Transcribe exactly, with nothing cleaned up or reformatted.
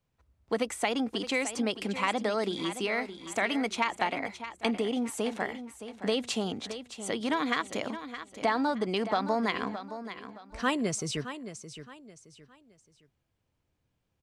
With exciting features to make compatibility easier, starting the chat better, and dating safer. They've changed, so you don't have to. Download the new Bumble now. Kindness is your kindness is your kindness is your kindness is your